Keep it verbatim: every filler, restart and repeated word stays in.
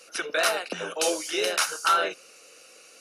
to back. Oh yeah, I